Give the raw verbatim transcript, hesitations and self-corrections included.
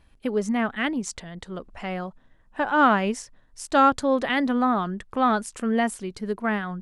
It was now Annie's turn to look pale. Her eyes, startled and alarmed, glanced from Leslie to the ground.